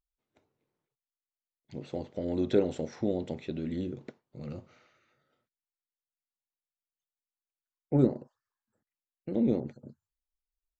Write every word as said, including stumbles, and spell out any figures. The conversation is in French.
Bon, ça, on se prend en hôtel, on s'en fout, hein, tant qu'il y a deux lits. euh, Voilà. Oui, non, non, mais on-